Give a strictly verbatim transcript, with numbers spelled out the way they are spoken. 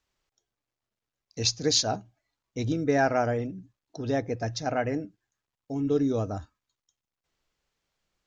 Estresa eginbeharraren kudeaketa txarraren ondorioa da.